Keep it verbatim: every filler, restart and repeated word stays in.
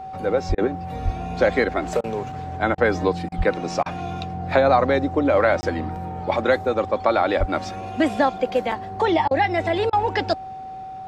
ده بس يا بنتي. مساء الخير يا فندم. مساء النور. انا فايز لطفي الكاتب الصحفي. الحقيقه العربيه دي كل اوراقها سليمه وحضرتك تقدر تطلع عليها بنفسك. بالظبط كده، كل اوراقنا سليمه وممكن تط...